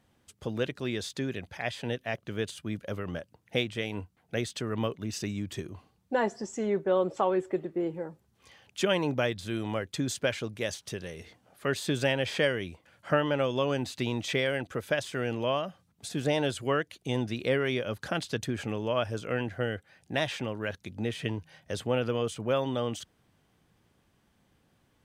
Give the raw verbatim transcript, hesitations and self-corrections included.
politically astute and passionate activists we've ever met. Hey, Jane, nice to remotely see you too. Nice to see you, Bill. It's always good to be here. Joining by Zoom are two special guests today. First, Susanna Sherry, Herman O. Lowenstein Chair and Professor in Law. Susanna's work in the area of constitutional law has earned her national recognition as one of the most well-known